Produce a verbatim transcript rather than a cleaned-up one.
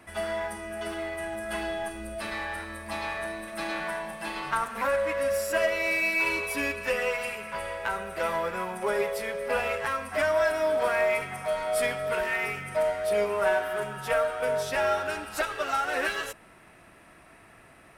I'm happy to say today I'm going away to play, I'm going away to play, to laugh and jump and shout and tumble on a hill.